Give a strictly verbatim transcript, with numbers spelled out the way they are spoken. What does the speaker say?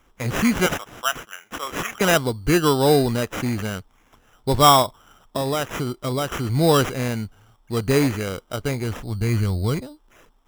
and she's just a freshman, so she's going to have a bigger role next season without Alexis, Alexis Morris and LaDasia. I think it's LaDasia Williams?